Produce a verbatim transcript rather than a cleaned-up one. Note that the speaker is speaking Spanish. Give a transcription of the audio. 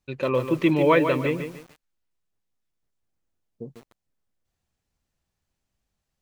El Call of Duty Mobile también.